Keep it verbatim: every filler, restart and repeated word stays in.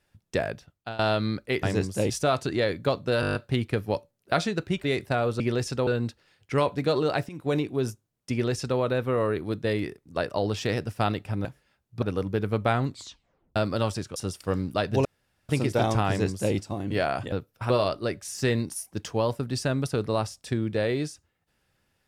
dead. Um, it's it started, yeah, it got the peak of what, actually the peak of the eight thousand, delisted and dropped. They got a little, I think when it was delisted or whatever, or it would, they, like all the shit hit the fan, it kind of, but a little bit of a bounce. Um, and also it's got us from like the, well, I think it's the times. It's daytime. Yeah. yeah. But like since the twelfth of December, so the last two days,